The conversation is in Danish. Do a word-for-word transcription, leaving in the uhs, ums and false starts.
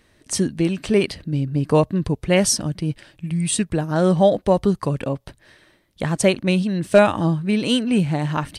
Tid velklædt med make-up'en på plads, og det lyse blegede hår bobbet godt op. Jeg har talt med hende før, og ville egentlig have haft